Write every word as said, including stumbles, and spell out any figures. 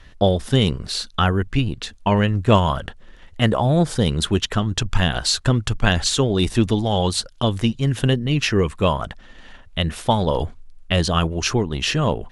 All things, I repeat, are in God, and all things which come to pass come to pass solely through the laws of the infinite nature of God, and follow, as I will shortly show,